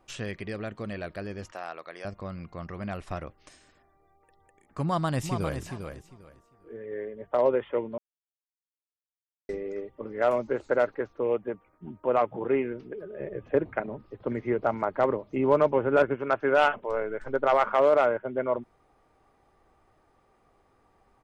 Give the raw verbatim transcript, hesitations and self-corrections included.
He querido hablar con el alcalde de esta localidad, con, con Rubén Alfaro. ¿Cómo ha amanecido, ¿Cómo ha amanecido él? él? Eh, en estado de shock, ¿no? Eh, porque claro, no te esperas que esto te pueda ocurrir eh, cerca, ¿no? Este homicidio tan macabro. Y bueno, pues es la que es una ciudad pues de gente trabajadora, de gente normal.